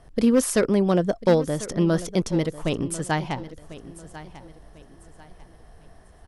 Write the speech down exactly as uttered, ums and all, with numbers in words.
but he was certainly one of the oldest and most intimate acquaintances I had.